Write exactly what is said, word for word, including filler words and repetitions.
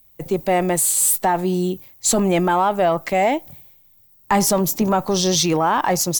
Tie pé em es stavy som nemala veľké, aj som s tým akože žila, aj som